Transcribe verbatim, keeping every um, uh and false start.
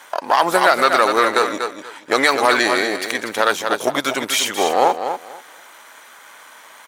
뭐 아무 생각 안 나더라고요. 그러니까 영양 관리 특히 좀 잘하시고 고기도 좀 드시고